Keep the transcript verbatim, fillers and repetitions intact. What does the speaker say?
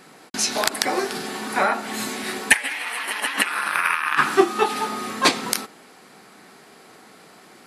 잠깐만. 아.